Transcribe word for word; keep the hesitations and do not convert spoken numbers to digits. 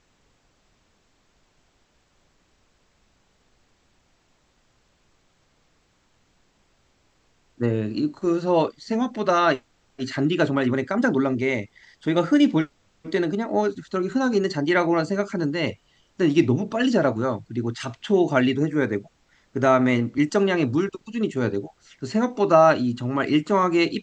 네, 이- 그래서 생각보다 이 잔디가 정말 이번에 깜짝 놀란 게 저희가 흔히 볼 때는 그냥 어 저기 흔하게 있는 잔디라고만 생각하는데 일단 이게 너무 빨리 자라고요. 그리고 잡초 관리도 해줘야 되고 그다음에 일정량의 물도 꾸준히 줘야 되고 또 생각보다 이 정말 일정하게